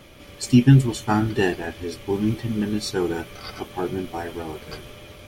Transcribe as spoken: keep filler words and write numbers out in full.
Stevens was found dead at his Bloomington, Minnesota apartment by a relative.